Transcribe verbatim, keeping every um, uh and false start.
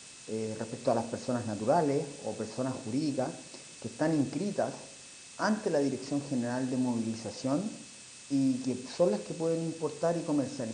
eh, respecto a las personas naturales o personas jurídicas que están inscritas ante la Dirección General de Movilización y que son las que pueden importar y comercializar